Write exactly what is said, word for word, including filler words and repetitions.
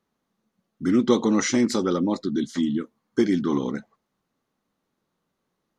Venuto a conoscenza della morte del figlio, per il dolore.